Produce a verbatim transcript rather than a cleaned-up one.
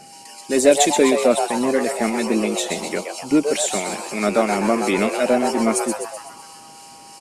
L'esercito aiutò a spegnere le fiamme dell'incendio. Due persone, una donna e un bambino, erano rimasti